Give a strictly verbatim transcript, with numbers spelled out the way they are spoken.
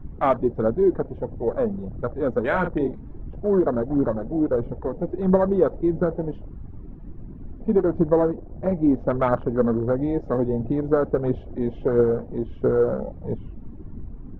áttételed őket, és akkor ennyi. Tehát ez a játék, és újra, meg újra, meg újra, és akkor tehát én valami ilyet képzeltem, és kiderült, hogy valami egészen máshogy van az az egész, ahogy én képzeltem, és, és, és, és, és